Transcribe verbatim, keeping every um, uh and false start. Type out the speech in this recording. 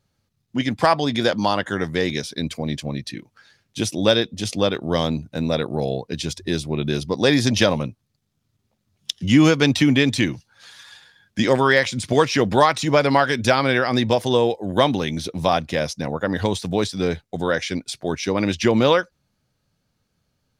we can probably give that moniker to Vegas in twenty twenty-two. Just let it, just let it run and let it roll. It just is what it is. But ladies and gentlemen, you have been tuned into the Overreaction Sports Show, brought to you by the Market Dominator on the Buffalo Rumblings Vodcast Network. I'm your host, the voice of the Overreaction Sports Show. My name is Joe Miller.